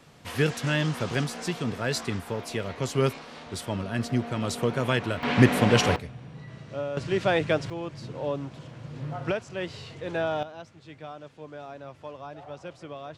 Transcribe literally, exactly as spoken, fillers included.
Wirtheim verbremst sich und reißt den Ford Sierra Cosworth des Formel eins Newcomers Volker Weidler mit von der Strecke. Äh, es lief eigentlich ganz gut und plötzlich in der ersten Schikane fuhr mir einer voll rein. Ich war selbst überrascht.